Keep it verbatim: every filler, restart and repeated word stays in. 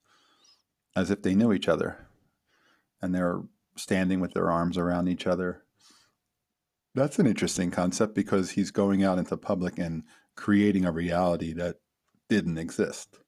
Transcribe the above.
as if they knew each other. And they're standing with their arms around each other. That's an interesting concept because he's going out into public and creating a reality that didn't exist.